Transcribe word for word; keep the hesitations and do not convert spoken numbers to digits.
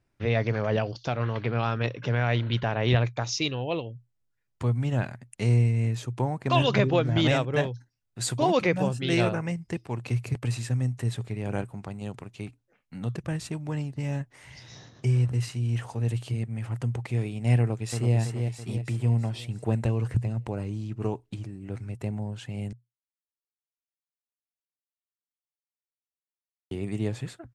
idea que me vaya a gustar o no, que me va a, me- que me va a invitar a ir al casino o algo. Pues mira, eh, supongo que me ¿Cómo has que leído pues la mira, mente. bro? Supongo ¿Cómo que que me pues has leído la mira? mente porque es que precisamente eso quería hablar, compañero. Porque ¿no te parece buena idea eh, decir, joder, es que me falta un poquito de dinero, lo que sea, y pillo unos cincuenta euros que tenga por ahí, bro, y los metemos en... ¿Qué dirías eso?